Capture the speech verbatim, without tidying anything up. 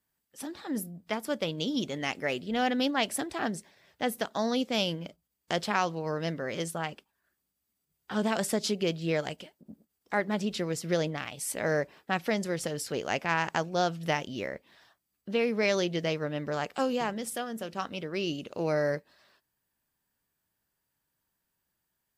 sometimes that's what they need in that grade. You know what I mean? Like sometimes that's the only thing a child will remember is like, oh, that was such a good year. Like our, my teacher was really nice, or my friends were so sweet. Like I, I loved that year. Very rarely do they remember like, oh yeah, Miss So-and-so taught me to read, or